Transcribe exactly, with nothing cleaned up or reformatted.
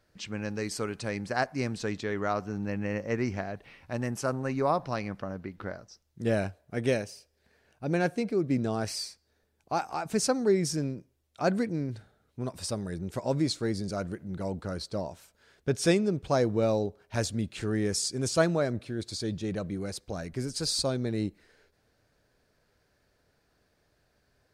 and these sort of teams at the M C G rather than at Etihad, and then suddenly you are playing in front of big crowds. Yeah, I guess. I mean, I think it would be nice. I, I for some reason, I'd written, well, not for some reason, for obvious reasons, I'd written Gold Coast off. But seeing them play well has me curious, in the same way I'm curious to see G W S play, because it's just so many...